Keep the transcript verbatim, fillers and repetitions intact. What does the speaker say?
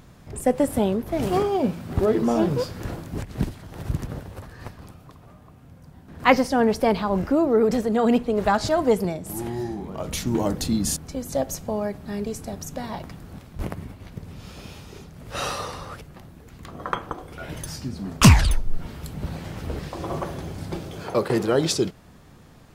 Said the same thing. Oh, great minds. I just don't understand how a guru doesn't know anything about show business. Ooh, a true artiste. Two steps forward, ninety steps back. Excuse me. Okay, did I used to